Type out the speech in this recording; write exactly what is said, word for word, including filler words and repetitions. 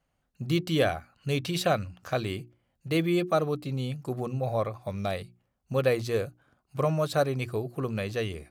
"द्वितीया (नैथि सान) खालि देवी पार्वतीनि गुबुन महर हमनाय मोदायजो ब्रह्मचारिणीखौ खुलुमनाय जायो।"